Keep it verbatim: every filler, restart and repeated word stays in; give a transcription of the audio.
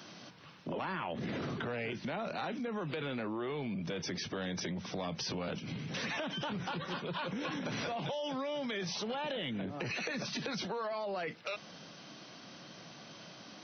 Wow. Great. Now, I've never been in a room that's experiencing flop sweat. The whole room is sweating. It's just we're all like... Uh,